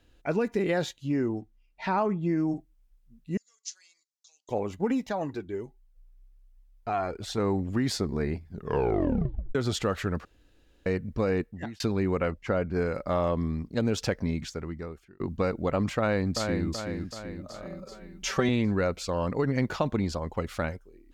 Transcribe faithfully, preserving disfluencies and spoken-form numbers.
I'd like to ask you how you, you go train cold callers. What do you tell them to do? Uh, so recently, oh. there's a structure and a but yeah. recently what I've tried to, um, and there's techniques that we go through, but what I'm trying to, right, to, right, to right, uh, right. train reps on, or and companies on, quite frankly,